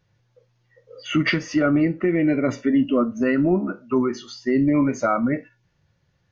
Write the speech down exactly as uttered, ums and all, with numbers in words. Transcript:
Successivamente venne trasferito a Zemun, dove sostenne un esame